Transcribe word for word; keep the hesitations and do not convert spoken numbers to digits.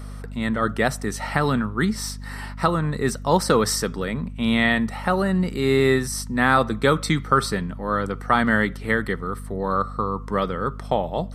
and our guest is Helen Reese. Helen is also a sibling, and Helen is now the go-to person or the primary caregiver for her brother, Paul.